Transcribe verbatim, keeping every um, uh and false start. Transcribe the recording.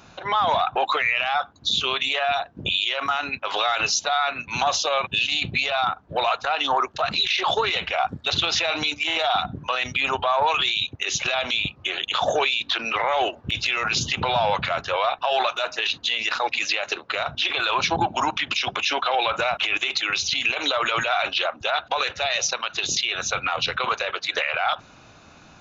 ماوە وەکو عێراق، سووریا، یەمەن، ئەفغانستان، مەسر، لیبیا، وڵاتانی ئەوروپا ئیشی خۆیەکە لە سۆسیال میدیا بڵێن بیر و باوەڕی ئیسلامی خۆی تونڕە و تیرۆریستی بڵاوە کاتەوە هەوڵەدا تەشجیعی خەڵکی زیاتر بکە جگەل لەوەش وەکو گروپی بچووک بچووک هەوڵەدا کردەی تیرۆریستی لەم لاو لەولا ئەنجامدا بەڵێ تا ئێستا مەترسیە لەسەر ناوچەکە بە تایبەتی لە عێراق